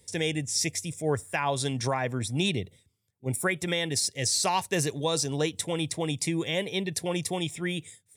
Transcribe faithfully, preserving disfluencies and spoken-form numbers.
estimated sixty-four thousand drivers needed. When freight demand is as soft as it was in late twenty twenty-two and into twenty twenty-three,